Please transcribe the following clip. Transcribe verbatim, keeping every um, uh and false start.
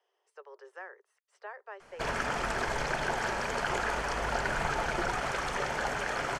Desserts. Start by saying